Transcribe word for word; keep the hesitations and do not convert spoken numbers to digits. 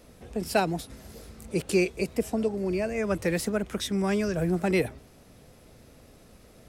pensamos es que este fondo comunidad debe mantenerse para el próximo año de la misma manera.